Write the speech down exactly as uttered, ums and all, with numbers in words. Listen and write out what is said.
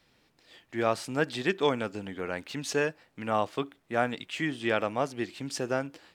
Rüyasında cirit oynadığını gören kimse, münafık yani iki yüzlü yaramaz bir kimseden